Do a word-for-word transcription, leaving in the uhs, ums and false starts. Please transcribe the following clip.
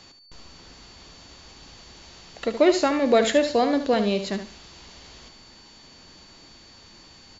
какой самый большой слон на планете